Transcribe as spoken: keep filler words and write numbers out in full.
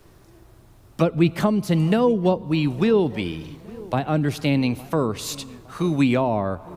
But we come to know what we will be by understanding first who we are